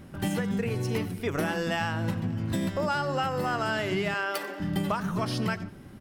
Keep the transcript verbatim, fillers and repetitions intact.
двадцать третьего февраля, ла-ла-ла-ла, я похож на...